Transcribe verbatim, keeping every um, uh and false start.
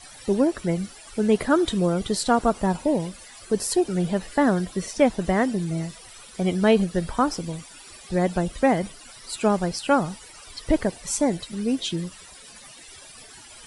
The workmen, when they come tomorrow to stop up that hole, would certainly have found the stiff abandoned there, and it might have been possible, thread by thread, straw by straw, to pick up the scent and reach you.